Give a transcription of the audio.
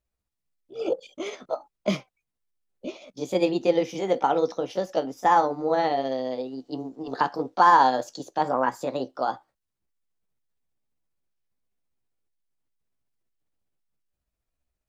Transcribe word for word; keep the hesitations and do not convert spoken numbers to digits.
J'essaie d'éviter le sujet, de parler autre chose, comme ça, au moins, heu, il il m il me raconte pas, heu, ce qui se passe dans la série, quoi.